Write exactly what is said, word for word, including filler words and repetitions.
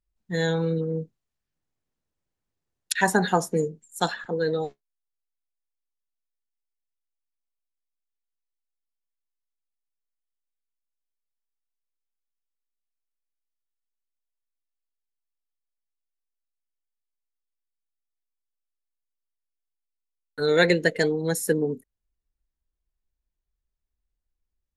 أم، حسن حسني، صح، الله ينور. الراجل ده كان ممثل ممتاز.